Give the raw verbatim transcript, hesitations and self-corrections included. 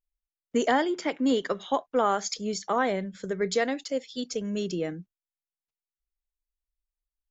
The early technique of hot blast used iron for the regenerative heating medium.